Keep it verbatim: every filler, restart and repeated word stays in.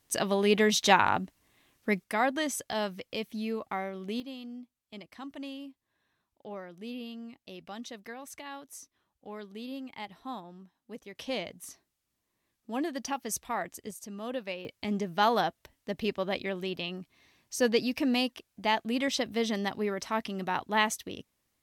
of a leader's job, regardless of if you are leading in a company or leading a bunch of Girl Scouts or leading at home with your kids. One of the toughest parts is to motivate and develop the people that you're leading so that you can make that leadership vision that we were talking about last week.